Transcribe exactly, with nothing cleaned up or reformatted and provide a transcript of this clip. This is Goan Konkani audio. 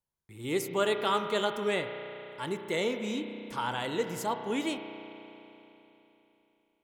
बेस बरें काम केलां तुवें, आनी तेंयबी थारायल्ल्या दिसापयलीं.